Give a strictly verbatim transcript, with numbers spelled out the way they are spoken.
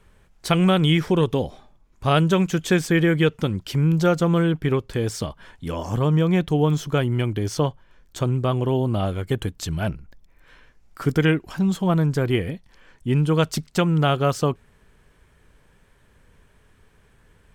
장만 이후로도 반정 주체 세력이었던 김자점을 비롯해서 여러 명의 도원수가 임명돼서 전방으로 나아가게 됐지만 그들을 환송하는 자리에 인조가 직접 나가서